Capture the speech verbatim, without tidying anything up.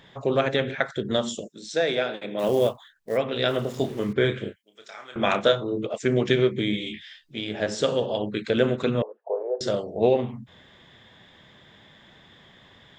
كل واحد يعمل حاجته بنفسه، إزاي يعني؟ ما هو الراجل يعني بيخرج من بيته وبيتعامل مع ده وبيبقى في مدير بي بيهزقه أو بيكلمه كلمة مش كويسة وهو